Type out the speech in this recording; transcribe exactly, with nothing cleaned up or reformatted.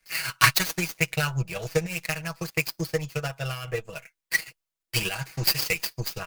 Aceasta este Claudia, o femeie care n-a fost expusă niciodată la adevăr. Pilat fusese expus la